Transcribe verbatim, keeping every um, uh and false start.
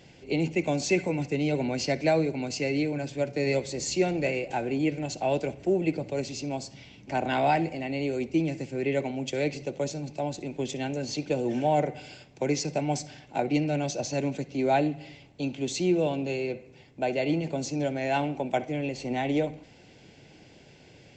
En este consejo hemos tenido, como decía Claudio, como decía Diego, una suerte de obsesión de abrirnos a otros públicos. Por eso hicimos carnaval en la Neri Goitiño este febrero con mucho éxito. Por eso nos estamos incursionando en ciclos de humor. Por eso estamos abriéndonos a hacer un festival inclusivo donde bailarines con síndrome de Down compartieron el escenario